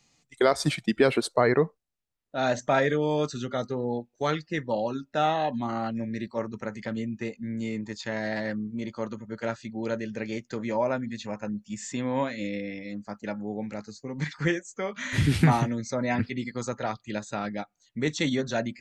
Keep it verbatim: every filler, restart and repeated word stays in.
Di classici ti piace Spyro? Eh, Spyro ci ho giocato qualche volta, ma non mi ricordo praticamente niente. Cioè, mi ricordo proprio che la figura del draghetto viola mi piaceva tantissimo e infatti l'avevo comprato solo per questo, ma non so neanche di che cosa tratti la saga. Invece io già di